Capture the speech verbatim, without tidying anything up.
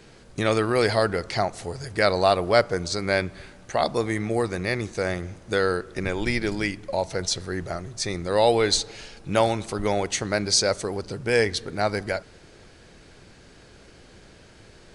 you know, they're really hard to account for. They've got a lot of weapons, and then probably more than anything, they're an elite, elite offensive rebounding team. They're always known for going with tremendous effort with their bigs, but now they've got